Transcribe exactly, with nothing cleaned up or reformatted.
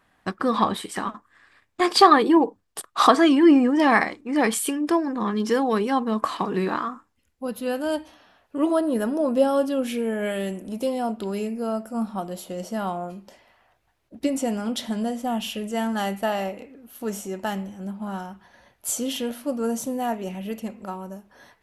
呃更好的学校，那这样又好像又有点儿有点儿心动呢。你觉得我要不要考虑啊？我觉得，如果你的目标就是一定要读一个更好的学校，并且能沉得下时间来再复习半年的话，其实复读的性价比还是挺高的。